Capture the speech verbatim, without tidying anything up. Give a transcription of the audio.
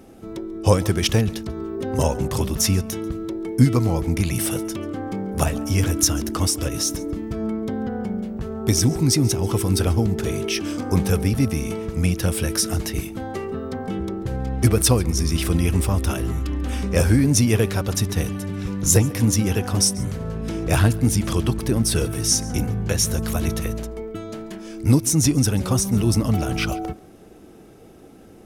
Heute bestellt, morgen produziert, übermorgen geliefert, weil Ihre Zeit kostbar ist. Besuchen Sie uns auch auf unserer Homepage unter w w w punkt metaflex punkt a t. Überzeugen Sie sich von Ihren Vorteilen. Erhöhen Sie Ihre Kapazität. Senken Sie Ihre Kosten. Erhalten Sie Produkte und Service in bester Qualität. Nutzen Sie unseren kostenlosen Online-Shop.